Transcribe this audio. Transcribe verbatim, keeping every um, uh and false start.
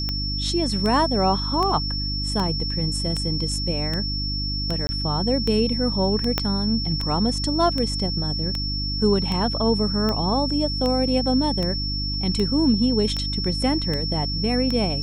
"She is rather a hawk," sighed the princess in despair. But her father bade her hold her tongue and promised to love her stepmother, who would have over her all the authority of a mother, and to whom he wished to present her that very day.